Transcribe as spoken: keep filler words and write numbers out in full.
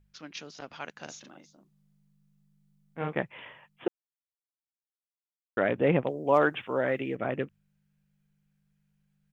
This one shows up how to customize them. Okay. So they have a large variety of items.